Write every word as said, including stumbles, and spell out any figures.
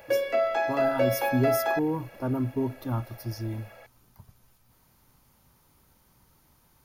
war er als Fiesco dann am Burgtheater zu sehen.